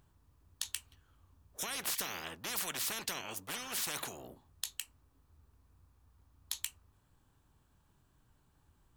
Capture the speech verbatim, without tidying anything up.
White star dey for the center of blue circle.